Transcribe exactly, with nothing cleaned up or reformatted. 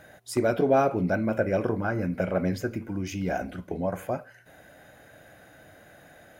S'hi va trobar abundant material romà i enterraments de tipologia antropomorfa